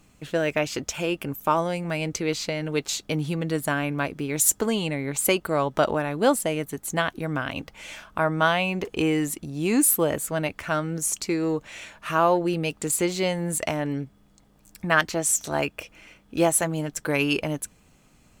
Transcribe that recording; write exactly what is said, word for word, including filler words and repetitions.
I feel like I should take and following my intuition, which in human design might be your spleen or your sacral. But what I will say is it's not your mind. Our mind is useless when it comes to how we make decisions, and not just like, yes, I mean, it's great and it's